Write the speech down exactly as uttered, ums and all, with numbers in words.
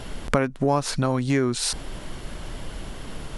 but it was no use.